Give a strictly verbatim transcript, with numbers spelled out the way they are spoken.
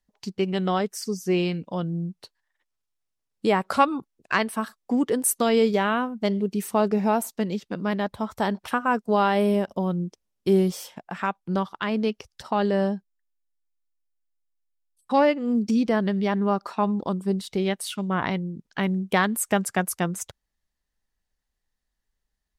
die Dinge neu zu sehen und ja, komm einfach gut ins neue Jahr. Wenn du die Folge hörst, bin ich mit meiner Tochter in Paraguay und ich habe noch einige tolle Folgen, die dann im Januar kommen und wünsche dir jetzt schon mal einen, einen ganz, ganz, ganz, ganz